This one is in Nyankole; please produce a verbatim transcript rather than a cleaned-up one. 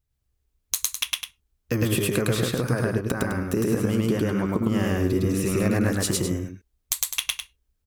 ebicweka bishatu ahari bitano teza mega na makumi abiri zingana na kyenda.